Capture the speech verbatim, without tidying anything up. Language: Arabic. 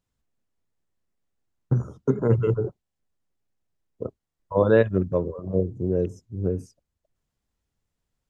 هو لازم طبعا، لازم لازم لازم.